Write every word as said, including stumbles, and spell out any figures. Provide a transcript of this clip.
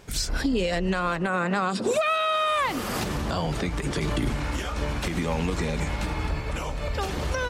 Yeah, nah, nah, nah. Run! I don't think they think you. If you don't look at it. No. Don't look.